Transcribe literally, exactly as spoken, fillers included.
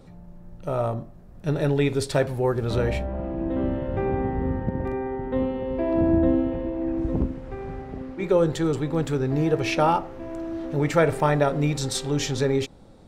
um, and, and leave this type of organization. We go into is we go into the need of a shop, and we try to find out needs and solutions any issue.